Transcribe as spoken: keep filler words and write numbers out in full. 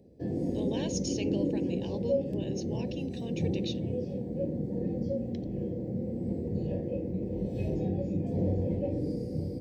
The last single from the album was Walking Contradiction.